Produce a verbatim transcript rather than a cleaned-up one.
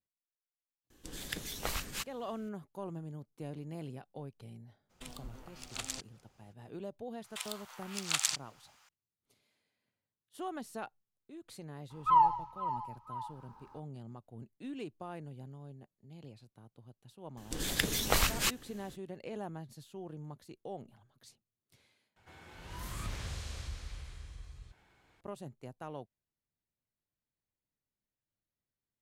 Kello on kolme minuuttia yli neljä oikein. Keskiviikkoiltapäivää. Yle Puheesta toivottaa Mia Krause. Suomessa yksinäisyys on jopa kolme kertaa suurempi ongelma kuin ylipaino ja noin neljäsataatuhatta suomalaista yksinäisyyden elämänsä suurimmaksi ongelmaksi. Prosenttia talou-